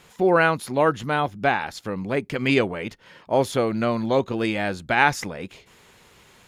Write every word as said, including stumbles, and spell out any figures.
four-ounce largemouth bass from Lake Kameawait, also known locally as Bass Lake.